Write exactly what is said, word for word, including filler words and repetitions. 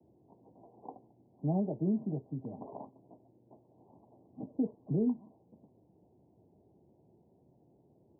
なんか電気がついてます。電